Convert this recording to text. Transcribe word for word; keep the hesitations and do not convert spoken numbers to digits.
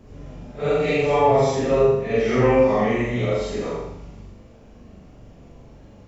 Ng Teng Fong Hospital and Jurong Community Hospital.